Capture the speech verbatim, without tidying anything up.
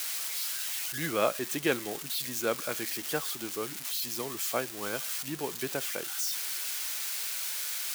L'U A est également utilisable avec les cartes de vol utilisant le firmware libre Betaflight.